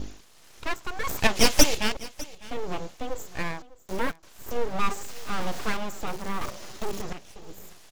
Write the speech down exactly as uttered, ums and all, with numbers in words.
Customers are getting that even when things are not seamless or require several interactions.